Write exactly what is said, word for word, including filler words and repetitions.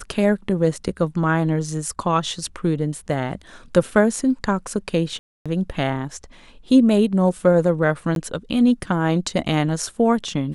characteristic of minors is cautious prudence that, the first intoxication having passed, he made no further reference of any kind to Anna's fortune,